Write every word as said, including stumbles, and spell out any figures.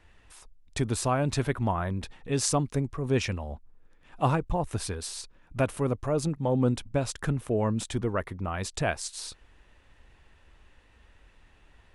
To the scientific mind is something provisional, a hypothesis that for the present moment best conforms to the recognized tests.